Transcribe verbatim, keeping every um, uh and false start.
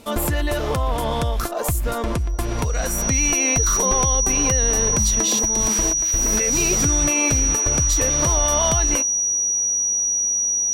فاصله ها خستم پر از بی خوابی چشمان. نمیدونی چه حالی